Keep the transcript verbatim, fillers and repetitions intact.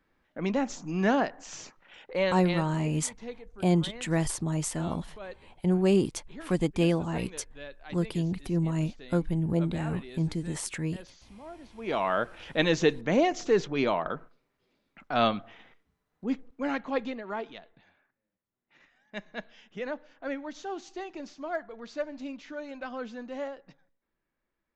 I mean, that's nuts. And, I and rise and granted, dress myself um, and wait for the daylight, the looking through my open window into the street. As smart as we are, and as advanced as we are, um, we, we're not quite getting it right yet. You know, I mean, we're so stinking smart, but we're seventeen trillion dollars in debt.